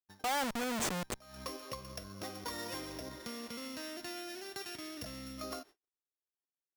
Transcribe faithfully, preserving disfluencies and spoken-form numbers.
Oh, nonsense.